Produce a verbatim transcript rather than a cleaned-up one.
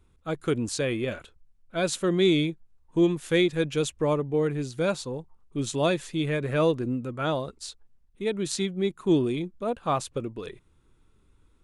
I couldn't say yet. As for me, whom fate had just brought aboard his vessel, whose life he had held in the balance, he had received me coolly but hospitably.